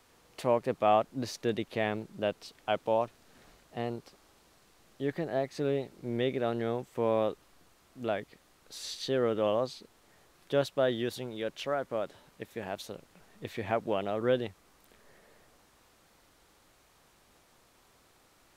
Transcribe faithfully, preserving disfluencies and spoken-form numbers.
talked about the Steadicam that I bought, and you can actually make it on your own for like zero dollars just by using your tripod if you have so if you have one already.